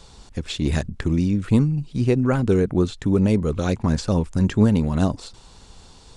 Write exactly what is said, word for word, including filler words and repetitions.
If she had to leave him, he had rather it was to a neighbor like myself than to anyone else.